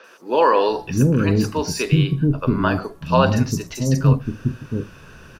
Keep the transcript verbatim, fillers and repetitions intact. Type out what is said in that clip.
Laurel is the principal city of a micropolitan statistical